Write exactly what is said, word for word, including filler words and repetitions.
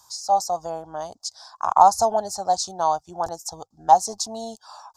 so, so very much. I also wanted to let you know if you wanted to message me